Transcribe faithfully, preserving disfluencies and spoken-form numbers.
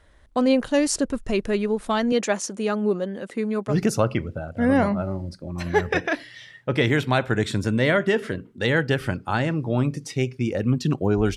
On the enclosed slip of paper, you will find the address of the young woman of whom your brother... He gets lucky with that. I, I, don't, know. Know. I don't know what's going on there. But... Okay, here's my predictions, and they are different. They are different. I am going to take the Edmonton Oilers